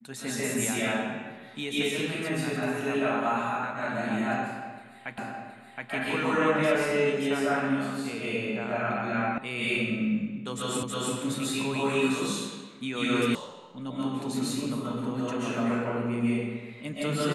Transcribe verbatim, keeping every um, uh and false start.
tu esencial. Y es, y es que mencionaste la baja calidad. Aquí, aquí en Colombia hace diez años eh, la en dos punto cinco hijos y hoy uno punto cinco, uno punto ocho, no me recuerdo bien. Entonces